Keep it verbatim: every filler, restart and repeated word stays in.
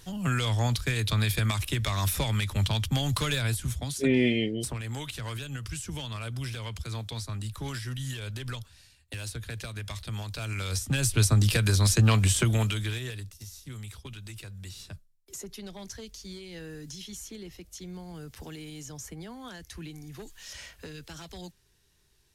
Leur rentrée est en effet marquée par un fort mécontentement, colère et souffrance. Et... Ce sont les mots qui reviennent le plus souvent dans la bouche des représentants syndicaux. Julie Desblancs est la secrétaire départementale S N E S, le syndicat des enseignants du second degré. Elle est ici au micro de D quatre B. C'est une rentrée qui est euh, difficile effectivement pour les enseignants à tous les niveaux euh, par rapport au